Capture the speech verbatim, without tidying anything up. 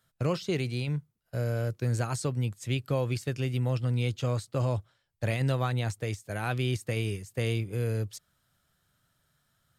rozšíriť im e, ten zásobník cvikov, vysvetliť im možno niečo z toho trénovania, z tej stravy, z tej, z tej e,